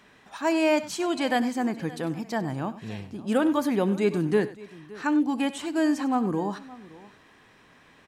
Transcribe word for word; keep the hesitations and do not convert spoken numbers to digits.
화해 치유재단 해산을 결정했잖아요. 네. 이런 것을 염두에 둔 듯 한국의 최근 상황으로